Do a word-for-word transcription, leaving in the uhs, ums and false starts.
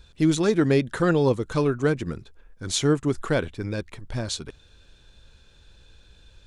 He was later made colonel of a colored regiment and served with credit in that capacity.